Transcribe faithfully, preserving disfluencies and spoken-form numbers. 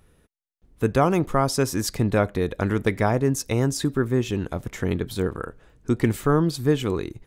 The donning process is conducted under the guidance and supervision of a trained observer, who confirms visually